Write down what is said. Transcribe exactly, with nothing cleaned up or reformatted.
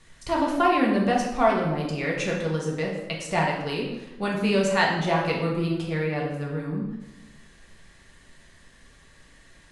"Have a fire in the best parlor, my dear," chirped Elizabeth, ecstatically, when Theo's hat and jacket were being carried out of the room.